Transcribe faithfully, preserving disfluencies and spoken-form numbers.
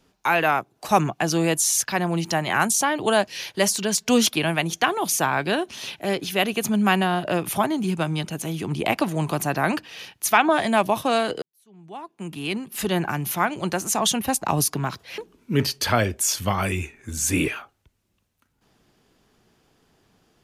Alter, komm, also jetzt kann ja wohl nicht dein Ernst sein, oder lässt du das durchgehen? Und wenn ich dann noch sage, äh, ich werde jetzt mit meiner äh, Freundin, die hier bei mir tatsächlich um die Ecke wohnt, Gott sei Dank, zweimal in der Woche zum Walken gehen für den Anfang, und das ist auch schon fest ausgemacht. Mit Teil zwei sehr.